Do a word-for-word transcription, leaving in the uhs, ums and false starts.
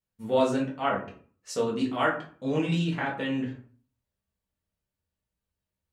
wasn't art. So the art only happened